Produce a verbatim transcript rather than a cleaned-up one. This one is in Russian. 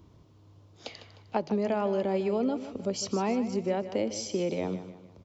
адмиралы районов восьмая девятая серия